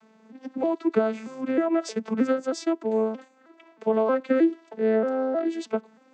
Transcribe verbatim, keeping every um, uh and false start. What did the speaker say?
En tout cas, je voulais remercier tous les Alsaciens pour, pour leur accueil. Et, euh, et j'espère